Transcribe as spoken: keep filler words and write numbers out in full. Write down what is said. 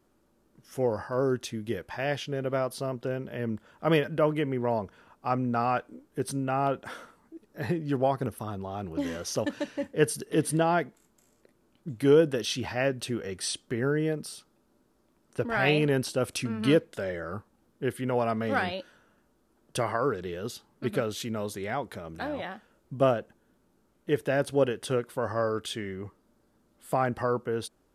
for her to get passionate about something. And I mean, don't get me wrong. I'm not, it's not, you're walking a fine line with this. So it's, it's not good that she had to experience the right. pain and stuff to mm-hmm. get there. If you know what I mean. Right. To her it is, because mm-hmm. she knows the outcome now. Oh, yeah. But if that's what it took for her to find purpose,